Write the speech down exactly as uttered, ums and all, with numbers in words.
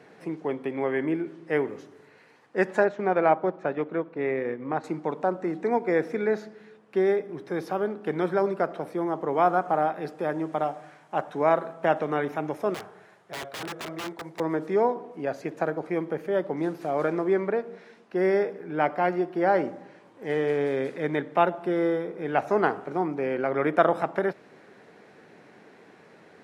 cincuenta y nueve mil euros. Esta es una de las apuestas, yo creo que más importantes, y tengo que decirles que ustedes saben que no es la única actuación aprobada para este año para actuar peatonalizando zonas. El alcalde también comprometió, y así está recogido en P F E A y comienza ahora en noviembre, que la calle que hay eh, en el parque, en la zona, perdón, de la Glorieta Rojas Pérez,